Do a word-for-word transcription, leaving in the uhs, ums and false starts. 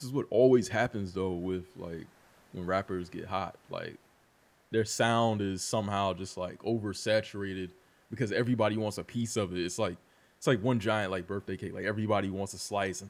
this is what always happens though with like when rappers get hot. Like their sound is somehow just like oversaturated because everybody wants a piece of it. It's like it's like one giant like birthday cake. Like everybody wants a slice, and